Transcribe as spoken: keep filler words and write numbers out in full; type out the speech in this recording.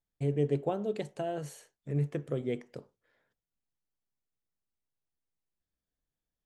Eh, ¿desde cuándo que estás en este proyecto?